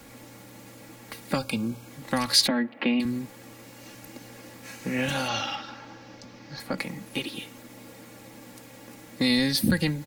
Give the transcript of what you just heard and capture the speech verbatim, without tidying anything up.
Fucking Rockstar game. Ugh. This fucking idiot. This freaking